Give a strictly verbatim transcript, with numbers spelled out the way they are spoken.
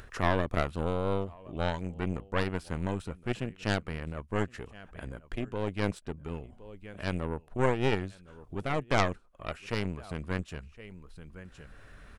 Trollope has all along been the bravest and most efficient champion of virtue and the people against the bill, and the report is, without doubt, a shameless invention.